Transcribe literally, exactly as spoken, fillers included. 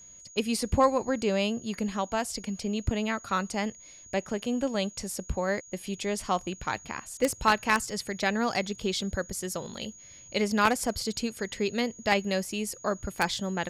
If you support what we're doing, you can help us to continue putting out content by clicking the link to support the Future is Healthy podcast. This podcast is for general education purposes only. It is not a substitute for treatment, diagnoses, or professional medical